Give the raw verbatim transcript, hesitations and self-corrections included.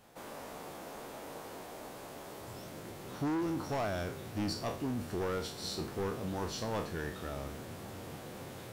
Cool and quiet, these upland forests support a more solitary crowd.